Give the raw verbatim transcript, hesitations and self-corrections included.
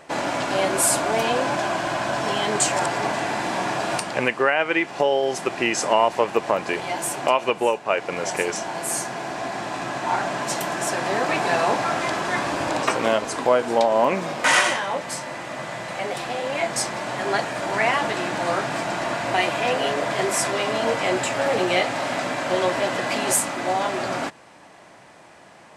and swing and turn. And the gravity pulls the piece off of the punty. Yes. Off the blowpipe in this yes, case. Yes. Alright, so there we go. So now it's quite long. Hang out and hang it and let gravity work by hanging and swinging and turning it. It'll get the piece longer.